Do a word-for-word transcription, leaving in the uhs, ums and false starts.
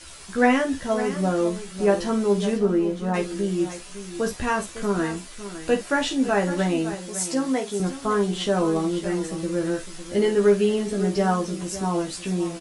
Grand colored low, the autumnal jubilee of ripe leaves, was past prime, but freshened by the rain, still making a fine show along the banks of the river and in the ravines and the dells of the smaller stream.